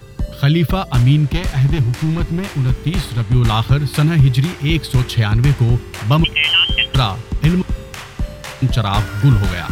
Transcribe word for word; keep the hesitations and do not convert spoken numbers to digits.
خلیفہ امین کے عہد حکومت میں انتیس ربیع الاخر سنہ ہجری ایک سو چھیانوے کو بم علم چراغ گل ہو گیا۔